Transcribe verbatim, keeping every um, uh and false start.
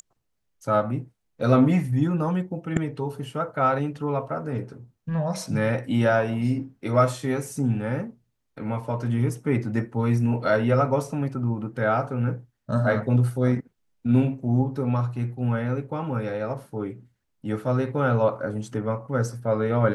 sabe? Ela me viu, não me cumprimentou, fechou a cara e entrou lá para dentro, Nossa. né? E aí eu achei assim, né? Uma falta de respeito. Depois, no, aí ela gosta muito do, do teatro, né? Aí Aham. quando foi num culto, eu marquei com ela e com a mãe. Aí ela foi. E eu falei com ela, ó, a gente teve uma conversa. Eu falei, olha,